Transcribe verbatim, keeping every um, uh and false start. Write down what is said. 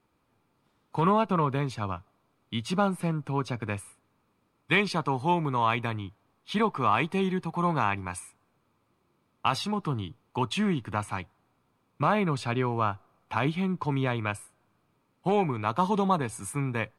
この後の電車はいちばん線到着です。電車とホームの間に広く空いているところがあります。足元にご注意ください。前の車両は大変混み合います。ホーム中ほどまで進んで